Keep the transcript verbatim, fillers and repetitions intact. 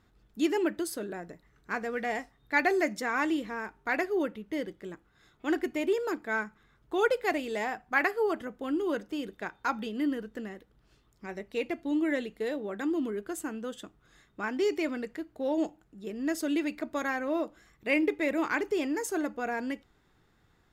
இதை மட்டும் சொல்லாத. அதை விட கடலில் ஜாலியாக படகு ஓட்டிட்டு இருக்கலாம். உனக்கு தெரியுமாக்கா, கோடிக்கரையில் படகு ஓட்டுற பொண்ணு ஒருத்தி இருக்கா அப்படின்னு நிறுத்தினார். அதை கேட்ட பூங்குழலிக்கு உடம்பு முழுக்க சந்தோஷம். வந்தியத்தேவனுக்கு கோவம். என்ன சொல்லி வைக்க போகிறாரோ, ரெண்டு பேரும் அடுத்து என்ன சொல்ல போகிறாருன்னு